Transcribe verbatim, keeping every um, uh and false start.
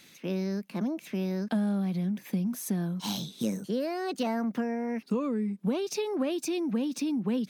through, coming through. Oh, I don't think so. Hey, you. You jumper. Sorry. Waiting, waiting, waiting, waiting.